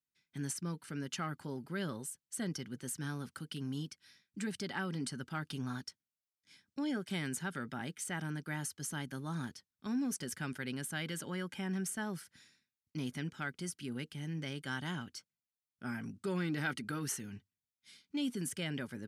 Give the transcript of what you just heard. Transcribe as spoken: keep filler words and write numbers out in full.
and the smoke from the charcoal grills, scented with the smell of cooking meat, drifted out into the parking lot. Oil Can's hover bike sat on the grass beside the lot, almost as comforting a sight as Oil Can himself. Nathan parked his Buick and they got out. "I'm going to have to go soon." Nathan scanned over the